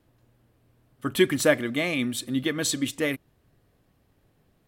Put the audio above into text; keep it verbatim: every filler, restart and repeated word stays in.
for two consecutive games, and you get Mississippi State